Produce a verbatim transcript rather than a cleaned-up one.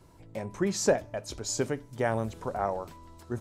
and preset at specific gallons per hour.